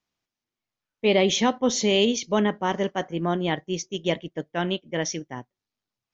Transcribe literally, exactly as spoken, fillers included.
Per això posseeix bona part del patrimoni artístic i arquitectònic de la ciutat.